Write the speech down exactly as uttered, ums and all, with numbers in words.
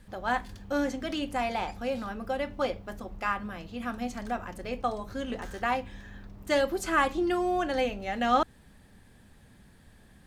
แต่ว่าเออฉันก็ดีใจแหละเพราะอย่างน้อยมันก็ได้เปิดประสบการณ์ใหม่ที่ทำให้ฉันแบบอาจจะได้โตขึ้นหรืออาจจะได้เจอผู้ชายที่นู่นอะไรอย่างเงี้ยเนาะ